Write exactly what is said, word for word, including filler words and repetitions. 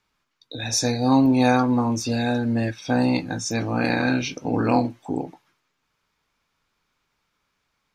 La Seconde Guerre mondiale met fin à ses voyages au long cours.